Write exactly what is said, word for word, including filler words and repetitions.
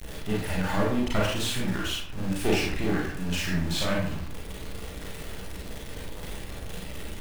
It had hardly touched his fingers when the fish appeared in the stream beside him.